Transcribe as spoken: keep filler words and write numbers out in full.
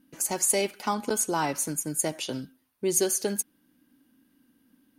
have saved countless lives since inception. Resistance